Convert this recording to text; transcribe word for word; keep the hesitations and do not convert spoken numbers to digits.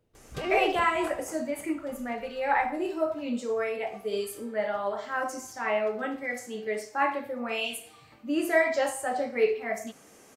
Alright guys, so this concludes my video. I really hope you enjoyed this little how to style one pair of sneakers five different ways. These are just such a great pair of sneakers.